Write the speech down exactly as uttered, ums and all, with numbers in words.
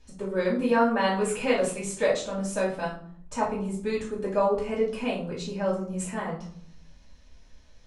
The room, the young man was carelessly stretched on a sofa, tapping his boot with the gold-headed cane which he held in his hand.